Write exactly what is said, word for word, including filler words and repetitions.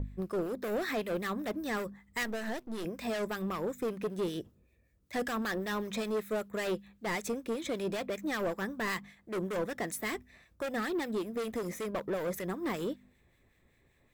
Củ tố hay nổi nóng đánh nhau, Amber Heard diễn theo văn mẫu phim kinh dị. Theo con mặn nông Jennifer Grey đã chứng kiến Johnny Depp đánh nhau ở quán bar, đụng độ với cảnh sát. Cô nói nam diễn viên thường xuyên bộc lộ sự nóng nảy.